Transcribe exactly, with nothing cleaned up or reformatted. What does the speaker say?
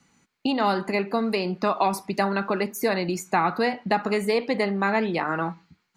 Inoltre il convento ospita una collezione di statue da presepe del Maragliano.